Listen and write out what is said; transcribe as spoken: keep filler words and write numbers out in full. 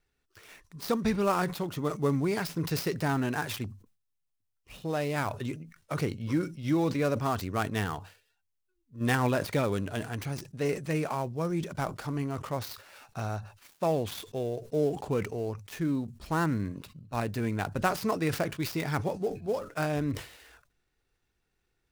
Some people I talk to, when we ask them to sit down and actually play out, you, okay, you, you're the other party right now. Now let's go and, and, and try. They, they are worried about coming across uh, false or awkward or too planned by doing that. But that's not the effect we see it have. What, what, what, um,